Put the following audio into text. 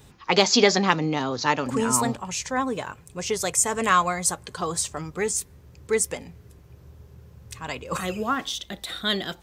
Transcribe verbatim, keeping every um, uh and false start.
I guess he doesn't have a nose. I don't Queensland, know. Queensland, Australia, which is like seven hours up the coast from Bris Brisbane. How'd I do? I watched a ton of